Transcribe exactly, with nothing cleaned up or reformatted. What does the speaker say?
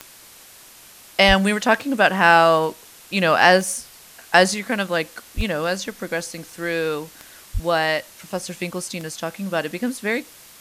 And we were talking about how, you know, as as you're kind of like, you know, as you're progressing through what Professor Finkelstein is talking about, it becomes very